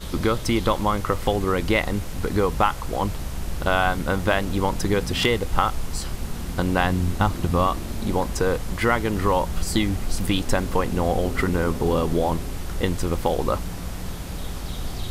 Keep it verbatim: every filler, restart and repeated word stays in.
but go to your .minecraft folder again, but go back one, um, and then you want to go to shader packs, and then after that you want to drag and drop Zeus V ten point zero Ultra Nobler one into the folder.